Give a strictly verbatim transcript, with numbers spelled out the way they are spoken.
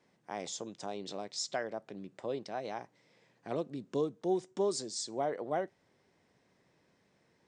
Aye, sometimes I like to start up in me pint, aye, aye. I look me bu both buzzes, where, where